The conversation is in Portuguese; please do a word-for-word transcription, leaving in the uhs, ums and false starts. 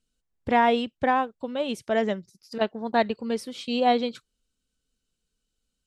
pra ir pra comer isso. Por exemplo, se tu tiver com vontade de comer sushi, aí a gente